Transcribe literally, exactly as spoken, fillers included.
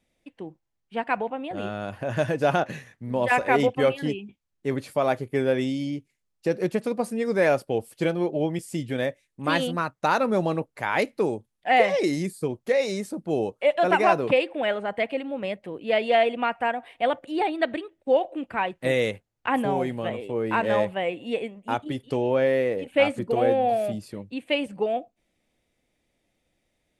E tu? Já acabou pra mim ali. Ah, já. Já Nossa, ei, acabou pra pior mim que ali. eu vou te falar que aquele ali. tinha- Eu tinha todo o passaninho delas, pô, tirando o homicídio, né? Mas Sim. mataram meu mano Kaito? É. Que isso? Que isso, pô? Eu, eu Tá tava ligado? ok com elas até aquele momento. E aí, aí eles mataram. Ela e ainda brincou com o Kaito. É. Ah, Foi, não, mano, velho. foi. Ah, não, É. velho. E, e, e, e- Apitou e é. fez Apitou é Gon. difícil. E fez Gon.